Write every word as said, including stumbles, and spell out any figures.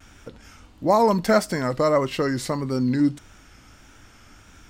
While I'm testing, I thought I would show you some of the new